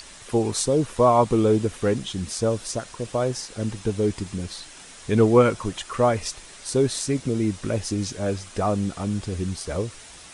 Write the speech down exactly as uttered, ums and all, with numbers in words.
fall so far below the French in self-sacrifice and devotedness, in a work which Christ so signally blesses as done unto himself?